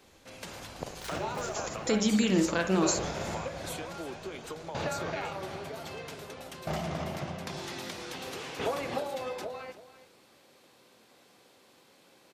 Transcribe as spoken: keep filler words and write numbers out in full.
Ты дебильный прогноз.